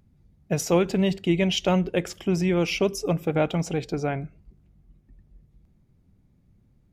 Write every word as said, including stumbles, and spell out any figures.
Es sollte nicht Gegenstand exklusiver Schutz- und Verwertungsrechte sein.